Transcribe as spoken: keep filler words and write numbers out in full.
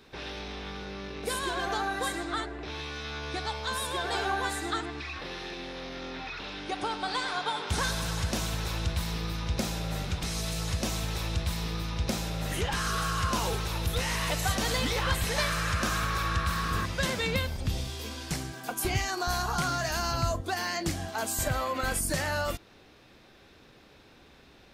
I tear my heart open, I show myself.